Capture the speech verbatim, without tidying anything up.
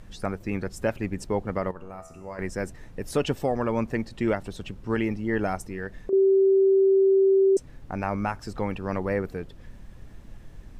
just on a theme that's definitely been spoken about over the last little while. He says, it's such a Formula One thing to do after such a brilliant year last year, and now Max is going to run away with it.